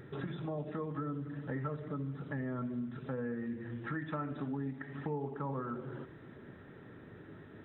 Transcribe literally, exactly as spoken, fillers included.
Two small children, a husband, and a three times a week full color